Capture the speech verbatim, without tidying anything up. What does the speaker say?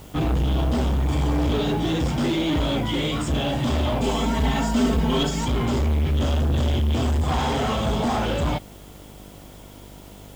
Could this be a gate to hell? One has to push through.